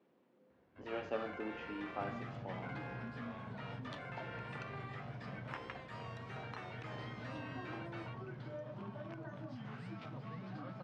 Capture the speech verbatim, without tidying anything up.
zero seven two three five six four.